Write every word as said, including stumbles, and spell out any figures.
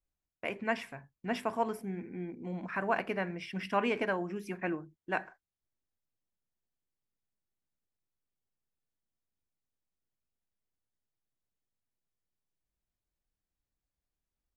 بقت ناشفه ناشفه خالص، م- م- محروقه كده، مش مش طريه كده وجوسي وحلوه، لا.